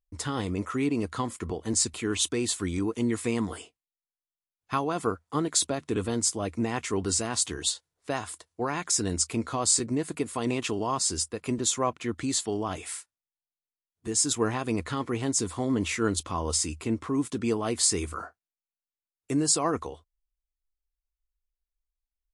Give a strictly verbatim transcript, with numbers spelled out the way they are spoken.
time in creating a comfortable and secure space for you and your family. However, unexpected events like natural disasters, theft, or accidents can cause significant financial losses that can disrupt your peaceful life. This is where having a comprehensive home insurance policy can prove to be a lifesaver. In this article,